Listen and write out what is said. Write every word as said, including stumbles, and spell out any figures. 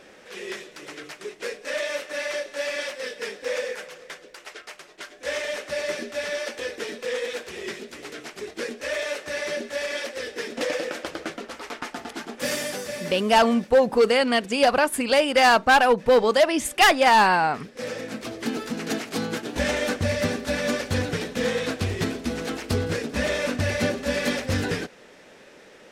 Venga, un pouco de energia brasileira para o povo de Vizcaya.